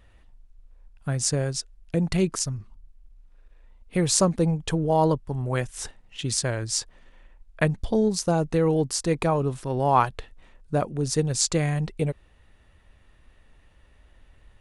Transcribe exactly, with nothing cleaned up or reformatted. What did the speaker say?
I says, and takes 'em. Here's something to wallop 'em with, she says, and pulls that there old stick out of the lot that was in a stand in a